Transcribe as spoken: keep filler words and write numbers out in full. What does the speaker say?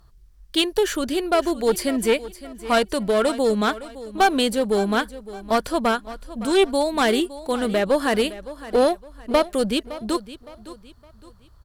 কিন্তু সুধীনবাবু বোঝেন যে হয়তো বড় বৌমা বা মেজ বৌমা অথবা দুই বৌমারই কোনো ব্যবহারে ও বা প্রদীপ দুঃখ